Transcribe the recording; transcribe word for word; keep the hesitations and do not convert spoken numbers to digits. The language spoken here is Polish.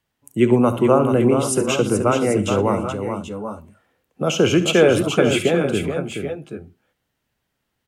Jego naturalne miejsce przebywania i działania. Nasze życie z Duchem Świętym